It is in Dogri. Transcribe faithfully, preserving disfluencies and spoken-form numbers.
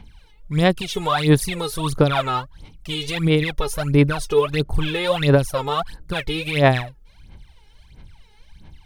मैं किश मायूसी मसूस करा ना की जे मेरे पसंदीदा स्टोर दे खु'ल्ले होने दा समां घटी गेआ ऐ।